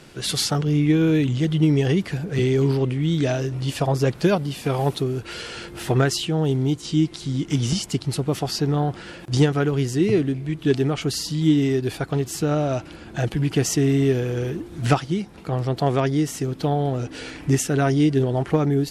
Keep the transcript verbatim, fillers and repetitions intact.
Sur Saint-Brieuc, il y a du numérique et aujourd'hui, il y a différents acteurs, différentes formations et métiers qui existent et qui ne sont pas forcément bien valorisés. Le but de la démarche aussi est de faire connaître ça à un public assez euh, varié. Quand j'entends varié, c'est autant euh, des salariés, des demandeurs d'emploi, mais